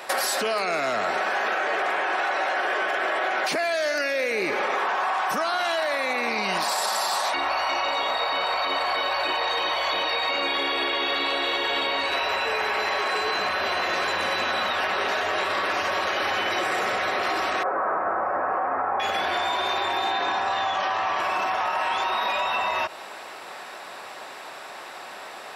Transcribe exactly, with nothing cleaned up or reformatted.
Stir. Carey Price.